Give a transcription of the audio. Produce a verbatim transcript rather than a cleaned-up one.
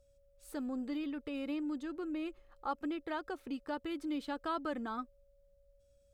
समुंदरी लुटेरें मूजब में अपने ट्रक अफ्रीका भेजने शा घाबरना आं।